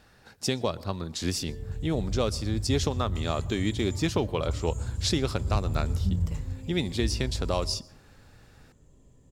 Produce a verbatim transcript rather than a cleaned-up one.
监管他们执行。因为我们知道，其实接受难民啊，对于这个接受国来说是一个很大的难题，因为你这牵扯到起。